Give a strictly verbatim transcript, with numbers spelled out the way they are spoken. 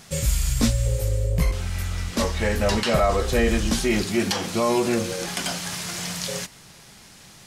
Okay, now we got our potatoes. You see it's getting golden.